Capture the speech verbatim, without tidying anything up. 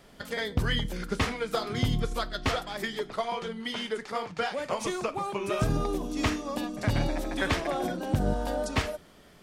I can't breathe, cause soon as I leave, it's like a trap. I hear you calling me to come back. What I'm a sucker for love. Do, you do for love.